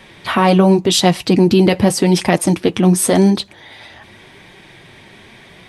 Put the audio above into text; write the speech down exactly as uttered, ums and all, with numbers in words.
Heilung beschäftigen, die in der Persönlichkeitsentwicklung sind.